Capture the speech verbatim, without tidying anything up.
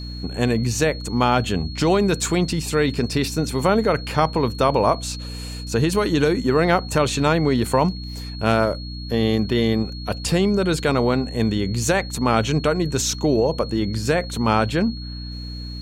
an exact margin. Join the twenty-three contestants. We've only got a couple of double ups. So here's what you do. You ring up, tell us your name, where you're from, uh, and then a team that is going to win and the exact margin. Don't need the score, but the exact margin.